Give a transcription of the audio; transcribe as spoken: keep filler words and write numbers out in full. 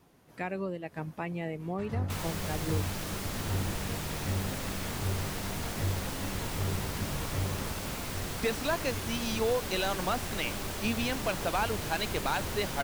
Cargo de la campaña de Moira contra Blue. Tesla के CEO Elon Musk ने EVM पर सवाल उठाने के बाद से